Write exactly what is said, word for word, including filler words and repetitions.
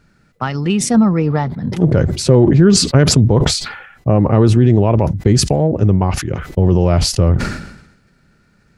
by Lisa Marie Redmond. Okay, so here's, I have some books. Um, I was reading a lot about baseball and the mafia over the last uh,